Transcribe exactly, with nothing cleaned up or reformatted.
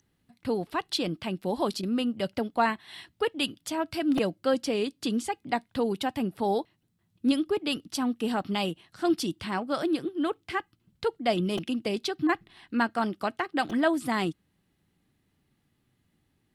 thù phát triển thành phố Hồ Chí Minh được thông qua, quyết định trao thêm nhiều cơ chế chính sách đặc thù cho thành phố. Những quyết định trong kỳ họp này không chỉ tháo gỡ những nút thắt, thúc đẩy nền kinh tế trước mắt mà còn có tác động lâu dài